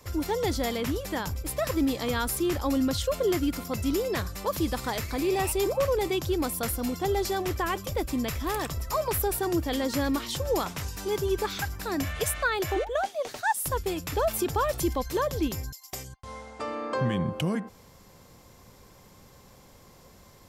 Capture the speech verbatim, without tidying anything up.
مثلجة لذيذة. استخدمي أي عصير أو المشروب الذي تفضلينه، وفي دقائق قليلة سيكون لديك مصاصة مثلجة متعددة النكهات أو مصاصة مثلجة محشوة لذيذة حقاً. اصنعي البوبلولي الخاصة بك. دولسي بارتي بوبلولي من توي.